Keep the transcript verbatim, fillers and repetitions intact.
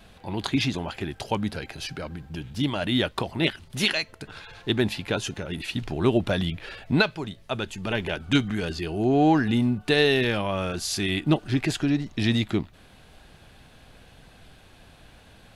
En Autriche, ils ont marqué les trois buts avec un super but de Di Maria, corner direct. Et Benfica se qualifie pour l'Europa League. Napoli a battu Braga deux buts à zéro. L'Inter, c'est... Non, qu'est-ce que j'ai dit? J'ai dit que...